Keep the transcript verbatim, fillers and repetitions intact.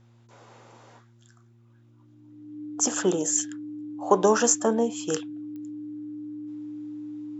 тифлис художественный фильм